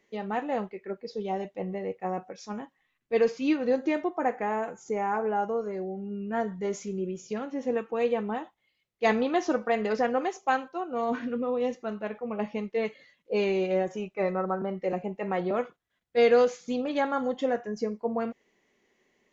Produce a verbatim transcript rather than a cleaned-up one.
llamarle, aunque creo que eso ya depende de cada persona. Pero sí, de un tiempo para acá se ha hablado de una desinhibición, si se le puede llamar, que a mí me sorprende. O sea, no me espanto, no, no me voy a espantar como la gente, eh, así que normalmente la gente mayor, pero sí me llama mucho la atención cómo